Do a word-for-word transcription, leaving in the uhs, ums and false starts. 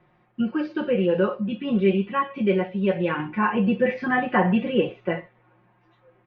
In questo periodo dipinge i ritratti della figlia Bianca e di personalità di Trieste.